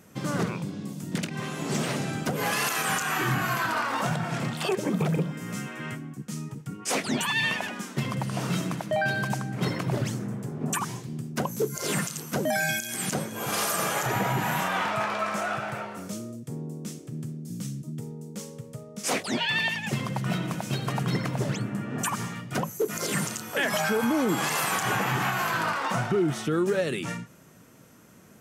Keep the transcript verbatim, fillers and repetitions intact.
Extra move. Booster ready.